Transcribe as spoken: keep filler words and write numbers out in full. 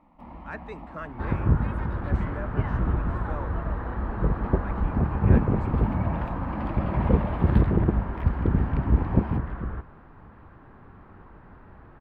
I think Kanye has never truly felt like he, he got these